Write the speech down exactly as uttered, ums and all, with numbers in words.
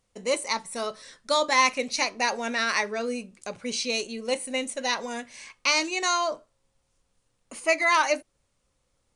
this episode, go back and check that one out. I really appreciate you listening to that one. And, you know, figure out if